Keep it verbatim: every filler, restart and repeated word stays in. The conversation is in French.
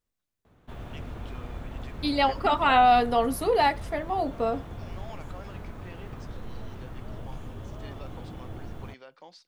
Il est encore euh, dans le zoo là actuellement ou pas? Non, on l'a quand même récupéré parce qu'il avait cours, hein. C'était les vacances, on l'a posé pour les vacances.